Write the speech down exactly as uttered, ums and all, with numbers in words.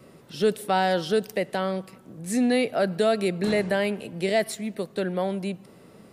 Jeux de fer, jeux de pétanque, dîner, hot dog et blé dingue gratuits pour tout le monde. Des